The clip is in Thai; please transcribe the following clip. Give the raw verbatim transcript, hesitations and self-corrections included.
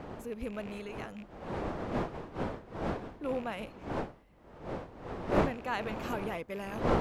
ซื้อพิมพ์วันนี้หรือยังรู้ไหมมันกลายเป็นข่าวใหญ่ไปแล้ว